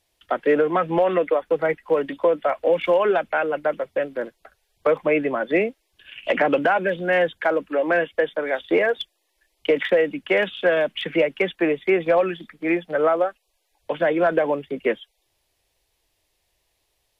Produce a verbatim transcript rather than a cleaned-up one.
πατρίδες μας. Μόνο του αυτό θα έχει τη χωρητικότητα όσο όλα τα άλλα data center που έχουμε ήδη μαζί. Εκατοντάδες νέες καλοπληρωμένες θέσεις εργασίας και εξαιρετικές ε, ψηφιακές υπηρεσίες για όλες τις επιχειρήσεις στην Ελλάδα, ώστε να γίνουν ανταγωνιστικές.